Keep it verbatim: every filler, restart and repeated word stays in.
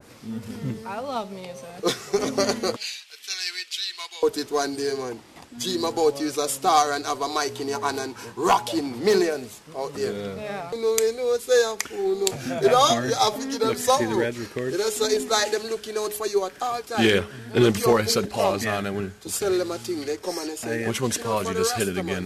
Mm-hmm. I love music. I tell you, we dream about it one day, man. Dream about you as a star and have a mic in your hand and rocking millions out there. Yeah. You know, you know, say, you know, you know, you have to give them something. See the red record. You know, so it's like them looking out for you at all times. Yeah, and then before I said pause on it. When to sell them a thing, they come and they say, which one's pause? You just hit it again.